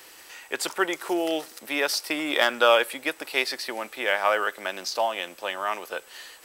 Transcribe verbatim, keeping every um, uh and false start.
It's a pretty cool V S T, and uh, if you get the K sixty-one P, I highly recommend installing it and playing around with it.